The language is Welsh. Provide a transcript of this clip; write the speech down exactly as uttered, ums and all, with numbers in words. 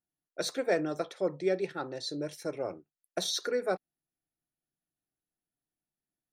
Ysgrifennodd atodiad i hanes y Merthyron, ysgrif ar